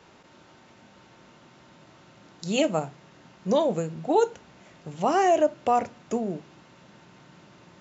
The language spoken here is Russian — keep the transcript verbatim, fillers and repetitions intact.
ева новый год в аэропорту